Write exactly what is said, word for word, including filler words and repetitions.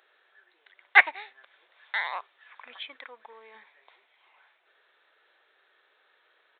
включи другую.